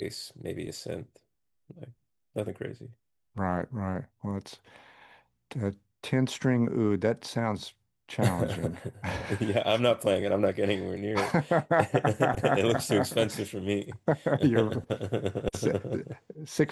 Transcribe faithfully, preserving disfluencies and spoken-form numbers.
bass, maybe a synth. Like nothing crazy. Right, right. Well, it's a ten string oud. That sounds challenging. Yeah, I'm not playing it. I'm not getting anywhere near it. It looks too expensive for me. You're six